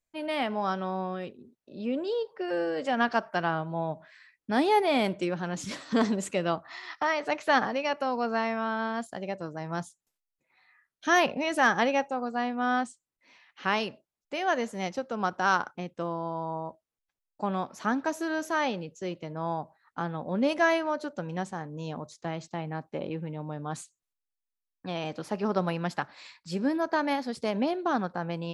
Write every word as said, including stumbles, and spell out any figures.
でね、もうあの、ユニークじゃなかったら、もう、なんやねんっていう話なんですけど。はい、さきさん、ありがとうございます。ありがとうございます。はい、ふゆさん、ありがとうございます。はい。ではですね、ちょっとまた、えっと、この参加する際についての、あの、お願いをちょっと皆さんにお伝えしたいなっていうふうに思います。えっと、先ほども言いました。自分のため、そしてメンバーのために